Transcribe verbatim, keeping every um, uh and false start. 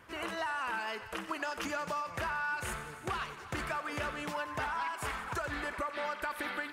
Light, we not care about gas. Why? Because we have we one boss. Tell the promoter fi bring